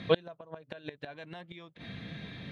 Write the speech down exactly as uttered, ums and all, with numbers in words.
कोई लापरवाही कर लेते, अगर ना की होती